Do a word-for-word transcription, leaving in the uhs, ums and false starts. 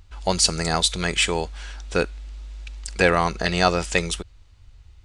on something else to make sure that there aren't any other things